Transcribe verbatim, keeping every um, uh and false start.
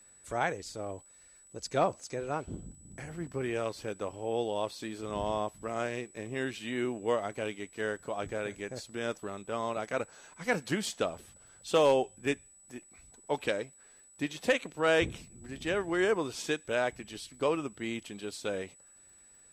Friday, so let's go. Let's get it on. Everybody else had the whole off season off, right? And here's you. Where I got to get Garrett Cole. I got to get Smith, Rondon. I got to. I got to do stuff. So did, did. Okay. Did you take a break? Did you ever? Were you able to sit back? Did you just go to the beach and just say,